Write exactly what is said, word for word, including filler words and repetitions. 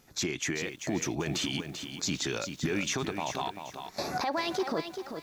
解决雇主问题。记者刘玉秋的报道。台湾 Kiko